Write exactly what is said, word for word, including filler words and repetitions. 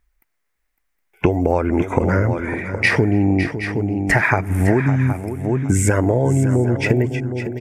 دنبال میکنم چنین تحولی زمانی ممکنه